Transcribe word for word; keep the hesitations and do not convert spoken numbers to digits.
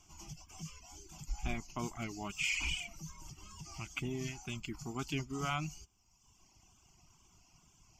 Apple iWatch. Okay, thank you for watching everyone.